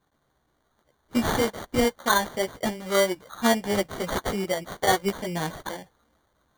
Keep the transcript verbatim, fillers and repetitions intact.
teaches field classes enrolled hundreds of students every semester.